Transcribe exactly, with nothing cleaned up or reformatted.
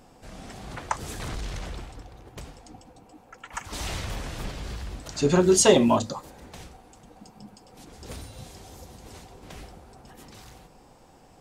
Sei freddo il sei è morto.